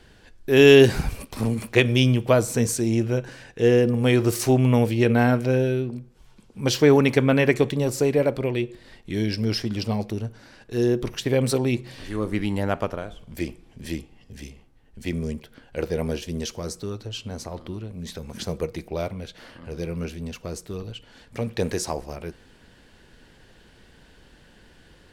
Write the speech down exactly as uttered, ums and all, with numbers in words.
uh, por um caminho quase sem saída, uh, no meio de fumo, não via nada, mas foi a única maneira que eu tinha de sair, era por ali. Eu e os meus filhos na altura, uh, porque estivemos ali. Viu a vidinha andar para trás? Vi, vi, vi. Vi muito. Arderam as vinhas quase todas, nessa altura. Isto é uma questão particular, mas arderam as vinhas quase todas. Pronto, tentei salvar.